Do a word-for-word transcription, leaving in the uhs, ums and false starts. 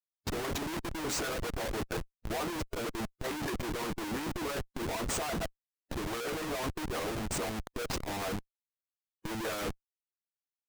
So what you need to do is set up a couple of things. One is the thing that you're going to redirect you on site to where they want to go when someone gets on the uh,